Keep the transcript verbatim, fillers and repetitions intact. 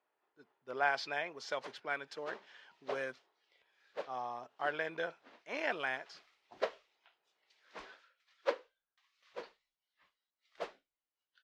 the, the last name was self-explanatory with uh, Arlinda and Lance.